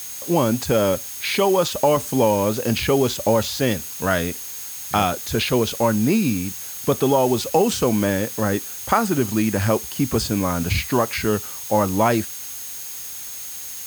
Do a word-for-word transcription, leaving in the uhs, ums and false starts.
One, to show us our flaws and show us our sin, right? Uh, to show us our need. But the law was also meant, right, positively to help keep us in line, to structure our life.